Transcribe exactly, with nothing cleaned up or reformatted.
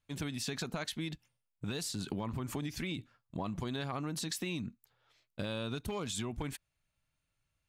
point three six attack speed. This is one point four three, one point one one six. Uh, the torch, zero point